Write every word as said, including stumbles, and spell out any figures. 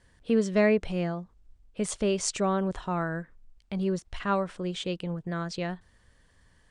He was very pale, his face drawn with horror, and he was powerfully shaken with nausea.